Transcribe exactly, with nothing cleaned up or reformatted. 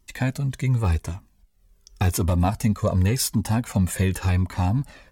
und ging weiter. Als aber Martinko am nächsten Tag vom Feld heimkam,